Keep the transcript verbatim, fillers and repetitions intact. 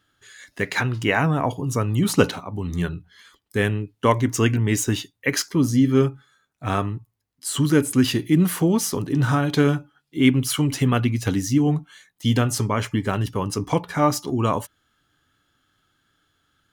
Der kann gerne auch unseren Newsletter abonnieren, denn dort gibt es regelmäßig exklusive ähm, zusätzliche Infos und Inhalte eben zum Thema Digitalisierung, die dann zum Beispiel gar nicht bei uns im Podcast oder auf